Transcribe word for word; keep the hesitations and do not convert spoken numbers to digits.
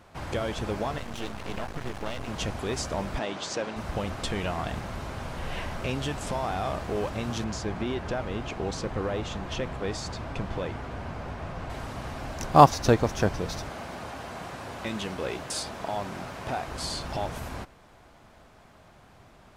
Go to the one-engine inoperative landing checklist on page seven point two nine. Engine fire or engine severe damage or separation checklist complete. After takeoff checklist. Engine bleeds on, packs, off.